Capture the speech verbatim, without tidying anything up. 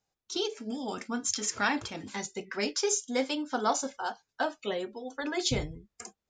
Keith Ward once described him as the greatest living philosopher of global religion.